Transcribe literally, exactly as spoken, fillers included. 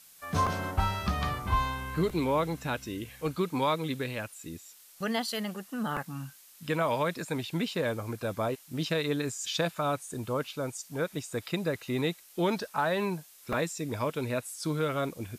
Guten Morgen, Tati. Und guten Morgen, liebe Herzis. Wunderschönen guten Morgen. Genau, heute ist nämlich Michael noch mit dabei. Michael ist Chefarzt in Deutschlands nördlichster Kinderklinik und allen fleißigen Haut- und Herz-Zuhörern und